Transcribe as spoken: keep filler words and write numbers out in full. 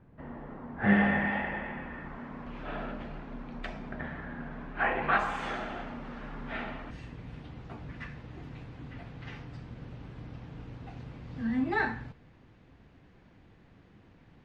入ります。